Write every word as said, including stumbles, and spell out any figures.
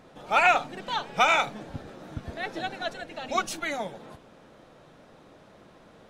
हाँ हाँ, कुछ भी हो।